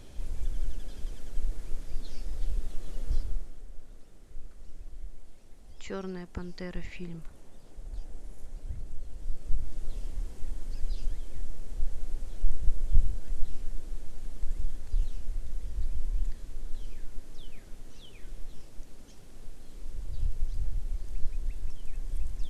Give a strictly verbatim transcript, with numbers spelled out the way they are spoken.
Черная пантера фильм.